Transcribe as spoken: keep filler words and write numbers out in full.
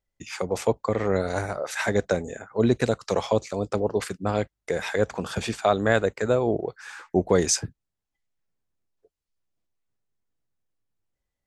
فبفكر آه، في حاجة تانية. قول لي كده اقتراحات لو انت برضو في دماغك حاجات تكون خفيفة على المعدة كده و... وكويسة.